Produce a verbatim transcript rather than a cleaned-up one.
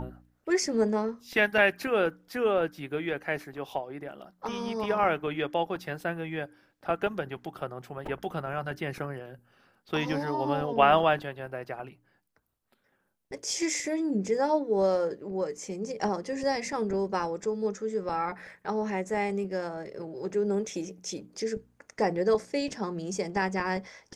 为什么呢？现在这这几个月开始就好一点了。第一、哦、第二个月，包括前三个月，他根本就不可能出门，也不可能让他见生人，所以就是我们完完全全在家里。那、哦、其实你知道我我前几哦，就是在上周吧，我周末出去玩，然后还在那个，我就能体体就是感觉到非常明显，大家